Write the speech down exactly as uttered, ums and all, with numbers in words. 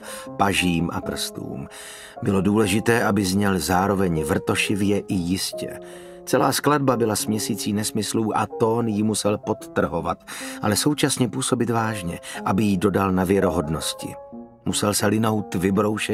pažím a prstům. Bylo důležité, aby zněl zároveň vrtošivě i jistě. Celá skladba byla směsicí nesmyslů a tón ji musel podtrhovat, ale současně působit vážně, aby jí dodal na věrohodnosti. Musel se linout vybroušený